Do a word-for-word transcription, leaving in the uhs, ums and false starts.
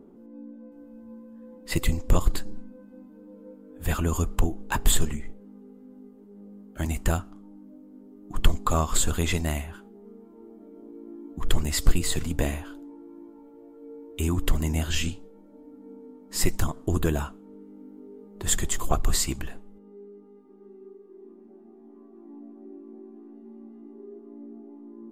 C'est une porte vers le repos absolu, un état où ton corps se régénère, où ton esprit se libère et où ton énergie s'étend au-delà de ce que tu crois possible.